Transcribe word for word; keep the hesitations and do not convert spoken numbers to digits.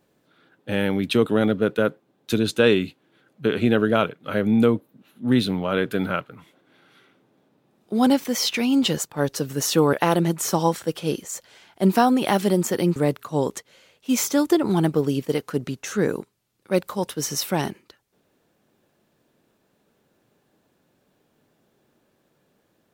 And we joke around about that to this day, but he never got it. I have no reason why that didn't happen. One of the strangest parts of the story, Adam had solved the case and found the evidence that in Red Colt, he still didn't want to believe that it could be true. Red Colt was his friend.